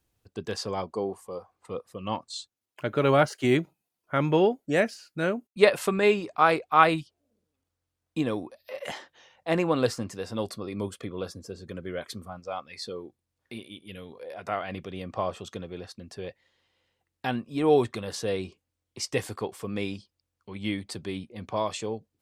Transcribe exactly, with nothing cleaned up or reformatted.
the disallowed goal for, for, for Notts. I've got to ask you, handball? Yes? No? Yeah, for me, I, I, you know, anyone listening to this, and ultimately most people listening to this are going to be Wrexham fans, aren't they? So, you know, I doubt anybody impartial is going to be listening to it. And you're always going to say, it's difficult for me or you to be impartial.